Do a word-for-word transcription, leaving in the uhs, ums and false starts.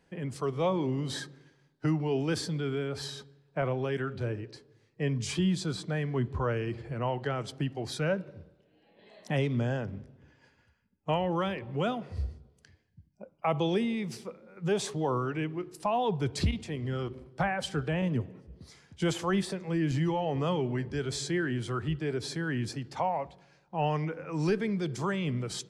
and for those who will listen to this at a later date. In Jesus' name we pray, and all God's people said, amen. All right, well, I believe this word, it followed the teaching of Pastor Daniel. Just recently, as you all know, we did a series, or he did a series, he taught on living the dream, the